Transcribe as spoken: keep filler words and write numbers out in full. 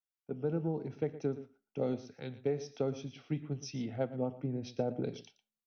The minimal effective dose and best dosage frequency have not been established.